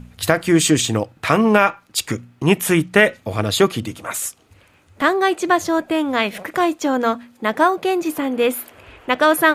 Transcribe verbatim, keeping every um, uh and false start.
北九州市の旦過地区についてお話を聞いていきます。旦過市場商店街副会長の中尾健二さんです。中尾さん、